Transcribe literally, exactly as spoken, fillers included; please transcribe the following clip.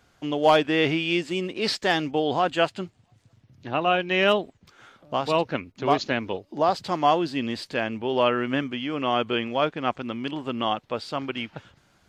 On the way there, he is in Istanbul. Hi, Justin. Hello, Neil. Last, Welcome to la- Istanbul. Last time I was in Istanbul, I remember you and I being woken up in the middle of the night by somebody